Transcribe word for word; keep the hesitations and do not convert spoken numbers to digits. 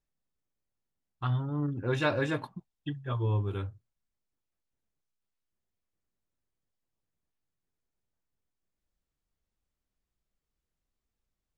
Ah, eu já, eu já comi abóbora.